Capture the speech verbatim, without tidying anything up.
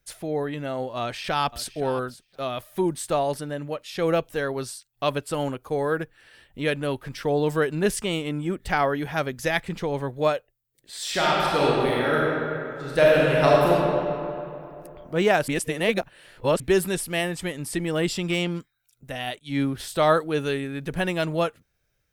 for, you know, uh, shops, uh, shops or uh, food stalls, and then what showed up there was of its own accord. You had no control over it. In this game, in Yoot Tower, you have exact control over what shops go where, which is definitely helpful. But yes, well, it's a business management and simulation game that you start with, a, depending on what